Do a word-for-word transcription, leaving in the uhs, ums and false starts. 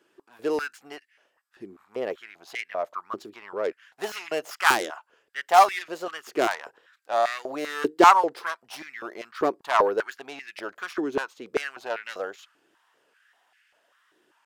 Vilnitskaya. Man, I can't even say it now after months of getting it right. Vilnitskaya. Natalia Vilnitskaya. Uh, with Donald Trump Junior in Trump Tower. That was the meeting that Jared Kushner was at, Steve Bannon was at, and others.